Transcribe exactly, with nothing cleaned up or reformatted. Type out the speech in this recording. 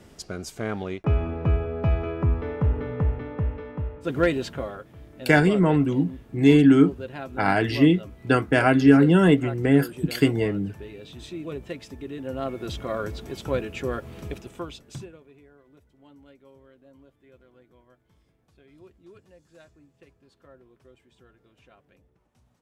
Karim Andou, né le à Alger, d'un père algérien et d'une mère ukrainienne.